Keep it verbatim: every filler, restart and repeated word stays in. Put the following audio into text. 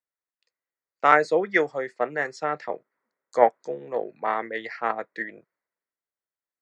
大嫂要去粉嶺沙頭角公路馬尾下段